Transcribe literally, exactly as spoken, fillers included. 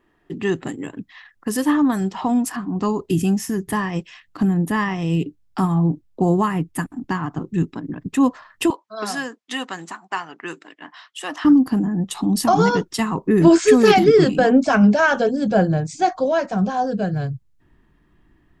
日本人，可是他们通常都已经是在可能在呃国外长大的日本人，就就不是日本长大的日本人，嗯、所以他们可能从小那个教育、哦、不是在日本长大的日本人，是在国外长大的日本人。